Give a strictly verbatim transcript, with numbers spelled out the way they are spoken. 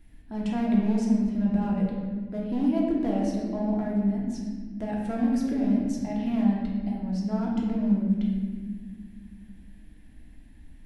I tried to reason with him about it, but he had the best of all arguments, that from experience at hand, and was not to be moved.